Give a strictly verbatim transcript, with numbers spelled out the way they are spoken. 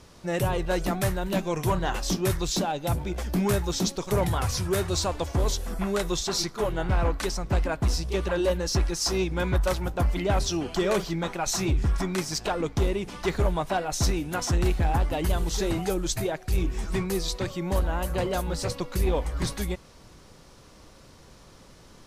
Νεράιδα για μένα μια γοργόνα. Σου έδωσα αγάπη, μου έδωσες το χρώμα. Σου έδωσα το φως, μου έδωσες εικόνα. Να ρωτιέσαι αν θα κρατήσει και τρελαίνεσαι κι εσύ. Με μετάς με τα φιλιά σου και όχι με κρασί. Θυμίζεις καλοκαίρι και χρώμα θάλασσι. Να σε είχα αγκαλιά μου σε ηλιόλουστη ακτή. Θυμίζεις το χειμώνα, αγκαλιά μέσα στο κρύο. Χριστούγεννα.